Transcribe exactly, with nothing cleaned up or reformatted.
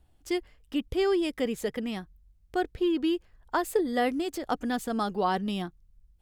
च किट्ठे होइयै करी सकने आं पर फ्ही बी अस लड़ने च अपना समां गोआ'रने आं।